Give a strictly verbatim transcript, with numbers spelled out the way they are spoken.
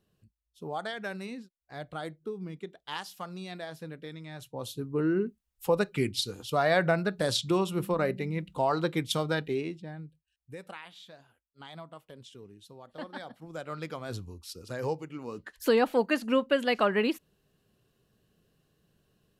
So what I have done is, I tried to make it as funny and as entertaining as possible for the kids. So I have done the test dose before writing it, called the kids of that age, and they thrash uh, nine out of ten stories. So whatever they approve, that only come as books. So I hope it will work. So your focus group is like already